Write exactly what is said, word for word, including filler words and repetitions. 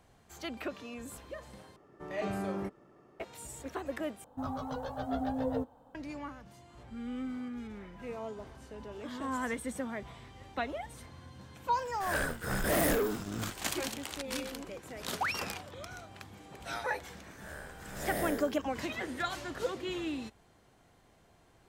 cookies. Yes. Hey, Sophie. We found the goods. What do you want? Mmm. They all look so delicious. Ah, this is so hard. Funyuns? Funyuns! Step one, go get more cookies. Drop the cookie.